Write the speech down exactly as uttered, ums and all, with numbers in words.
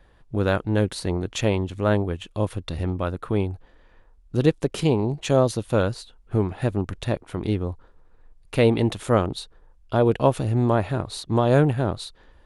without noticing the change of language offered to him by the Queen, that if the King, Charles the First, whom heaven protect from evil, came into France, I would offer him my house, my own house,